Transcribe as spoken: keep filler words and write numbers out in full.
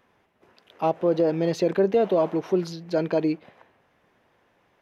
आप जब मैंने शेयर कर दिया तो आप लोग फुल जानकारी